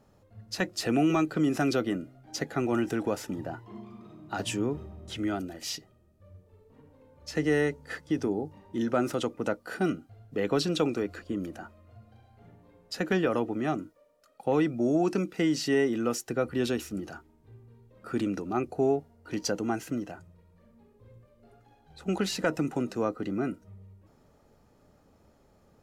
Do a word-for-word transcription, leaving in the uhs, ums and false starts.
책 제목만큼 인상적인 책 한 권을 들고 왔습니다. 아주 기묘한 날씨. 책의 크기도 일반 서적보다 큰 매거진 정도의 크기입니다. 책을 열어보면 거의 모든 페이지에 일러스트가 그려져 있습니다. 그림도 많고 글자도 많습니다. 손글씨 같은 폰트와 그림은